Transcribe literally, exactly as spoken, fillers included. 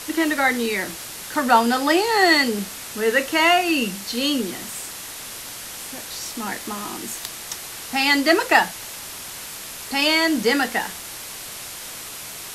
the kindergarten year. Corona Lynn with a K. Genius. Such smart moms. Pandemica. Pandemica.